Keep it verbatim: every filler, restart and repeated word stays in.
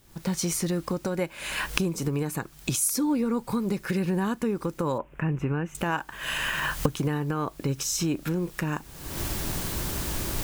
お立ちすることで現地の皆さん一層喜んでくれるなということを感じました。沖縄の歴史文化